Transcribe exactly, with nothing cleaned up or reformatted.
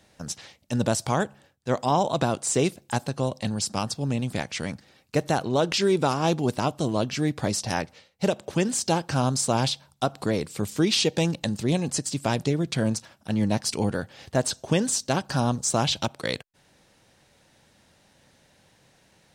And the best part? They're all about safe, ethical, and responsible manufacturing. Get that luxury vibe without the luxury price tag. Hit up quince.com slash upgrade for free shipping and three sixty-five day returns on your next order. That's quince.com slash upgrade.